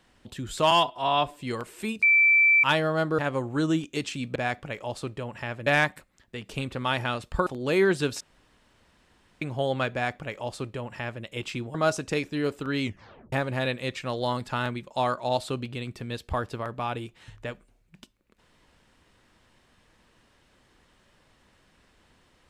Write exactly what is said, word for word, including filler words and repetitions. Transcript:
to saw off your feet. I remember I have a really itchy back, but I also don't have a back. They came to my house, per layers of hole in my back, but I also don't have an itchy one. Must have take three oh three. Haven't had an itch in a long time. We are also beginning to miss parts of our body that